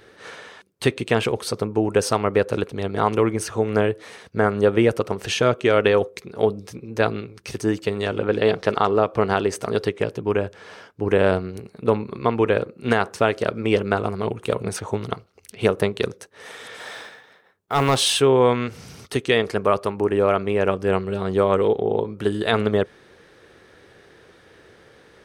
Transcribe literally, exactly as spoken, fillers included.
Tycker kanske också att de borde samarbeta lite mer med andra organisationer, men jag vet att de försöker göra det, och, och den kritiken gäller väl egentligen alla på den här listan. Jag tycker att det borde, borde, de, man borde nätverka mer mellan de här olika organisationerna, helt enkelt. Annars så tycker jag egentligen bara att de borde göra mer av det de redan gör och, och bli ännu mer